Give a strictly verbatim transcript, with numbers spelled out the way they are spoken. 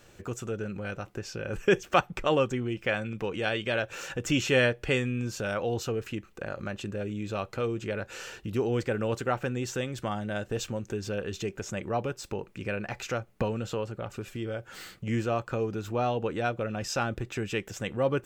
Gutted I didn't wear that this uh, this bank holiday weekend, but yeah, you get a, a t-shirt, pins. Uh, also, if you uh, mentioned there, you use our code. You get a you do always get an autograph in these things. Mine uh, this month is uh, is Jake the Snake Roberts, but you get an extra bonus autograph if you uh, use our code as well. But yeah, I've got a nice signed picture of Jake the Snake Roberts.